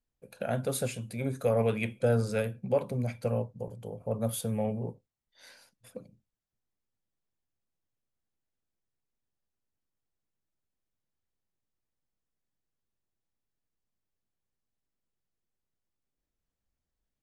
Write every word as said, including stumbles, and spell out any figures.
يعني انت بس عشان تجيب الكهرباء دي جبتها ازاي؟ برضه من احتراق، برضه هو نفس الموضوع. ف-